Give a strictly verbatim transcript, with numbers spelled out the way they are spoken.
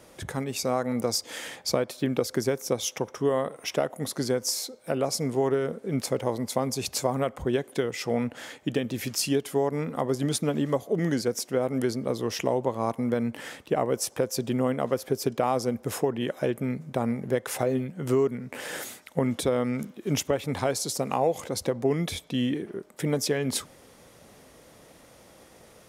kann ich sagen, dass seitdem das Gesetz, das Strukturstärkungsgesetz erlassen wurde, in zweitausendzwanzig zweihundert Projekte schon identifiziert wurden. Aber sie müssen dann eben auch umgesetzt werden. Wir sind also schlau beraten, wenn die Arbeitsplätze, die neuen Arbeitsplätze da sind, bevor die alten dann wegfallen würden. Und ähm, entsprechend heißt es dann auch, dass der Bund die finanziellen